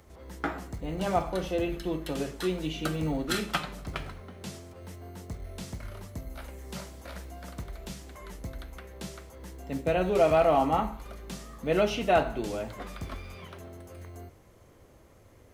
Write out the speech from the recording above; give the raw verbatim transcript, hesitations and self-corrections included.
e andiamo a cuocere il tutto per quindici minuti. Temperatura varoma, velocità due.